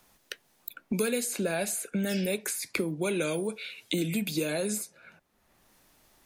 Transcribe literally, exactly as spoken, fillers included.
Boleslas n'annexe que Wollau et Lubiąż,